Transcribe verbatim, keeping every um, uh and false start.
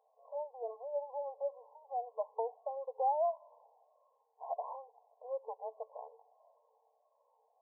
Cindy and really, really busy seasons, the first thing to go? Spiritual discipline.